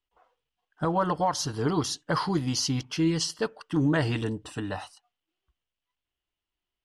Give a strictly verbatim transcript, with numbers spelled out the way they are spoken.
Awal ɣur-s drus, akud-is yečča-as-t akk umahil n tfellaḥt.